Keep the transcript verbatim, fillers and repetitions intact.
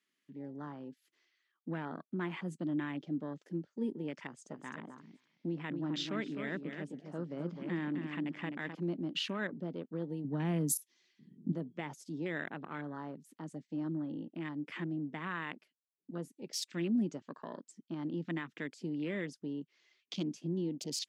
of your life. Well, my husband and I can both completely attest to that. We had we one had short one year, year because of COVID, COVID. Um, um, kind of cut our commitment short, but it really was the best year of our lives as a family. And coming back was extremely difficult. And even after two years, we continued to